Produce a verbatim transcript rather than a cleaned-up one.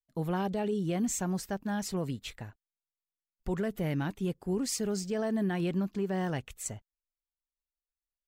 ovládali jen samostatná slovíčka. Podle témat je kurz rozdělen na jednotlivé lekce.